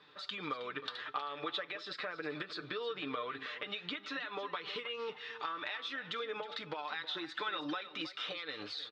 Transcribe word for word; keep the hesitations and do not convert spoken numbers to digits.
rescue mode, um, which I guess is kind of an invincibility mode, and you get to that mode by hitting, um, as you're doing the multi-ball, actually it's going to light these cannons.